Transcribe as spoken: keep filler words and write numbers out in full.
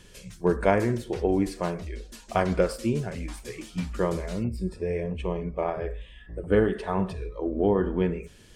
where guidance will always find you. I'm Dusty, I use they, he pronouns, and today I'm joined by a very talented, award-winning